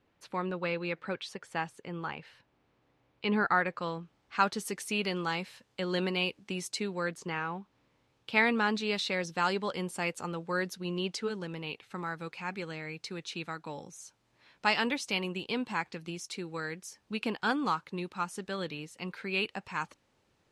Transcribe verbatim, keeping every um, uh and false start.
form the way we approach success in life. In her article, How to Succeed in Life, Eliminate These Two Words Now, Karen Mangia shares valuable insights on the words we need to eliminate from our vocabulary to achieve our goals. By understanding the impact of these two words, we can unlock new possibilities and create a path